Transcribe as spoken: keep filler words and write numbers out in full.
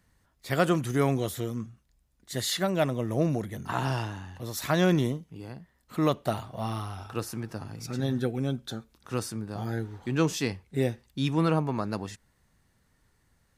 제가 좀 두려운 것은 진짜 시간 가는 걸 너무 모르겠네요. 아, 벌써 사 년이 예. 흘렀다. 와, 그렇습니다. 사 년 이제 오 년 차. 그렇습니다. 아이고. 윤정수 씨, 예. 이분을 한번 만나보십시오.